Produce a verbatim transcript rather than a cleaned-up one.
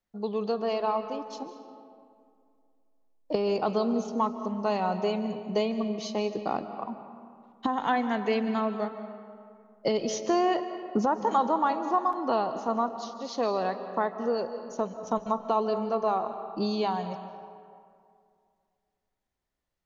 Bulur'da da yer aldığı için e, adamın ismi aklımda ya. Damon, Damon bir şeydi galiba. Ha, aynen Damon Albarn. E, işte zaten adam aynı zamanda sanatçı şey olarak farklı san- sanat dallarında da iyi yani.